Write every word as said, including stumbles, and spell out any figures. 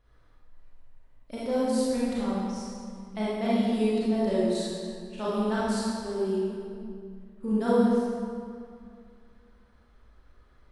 In those springtimes, and many-hued meadows, shall he not believe? Who knoweth?